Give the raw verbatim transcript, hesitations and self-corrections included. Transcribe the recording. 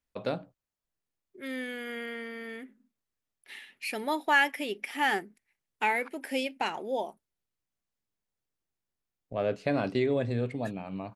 好的，嗯，什么花可以看而不可以把握？我的天呐，第一个问题就这么难吗？